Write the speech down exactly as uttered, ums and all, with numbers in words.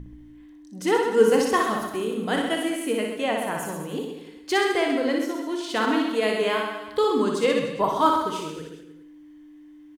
जब गुज़श्ता हफ्ते मरकज़े सेहत के असासों में चंद एम्बुलेंसों को शामिल किया गया तो मुझे बहुत खुशी हुई।